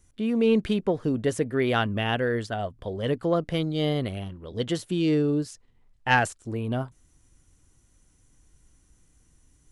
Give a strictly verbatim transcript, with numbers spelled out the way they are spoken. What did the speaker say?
Do you mean people who disagree on matters of political opinion and religious views? Asked Lena.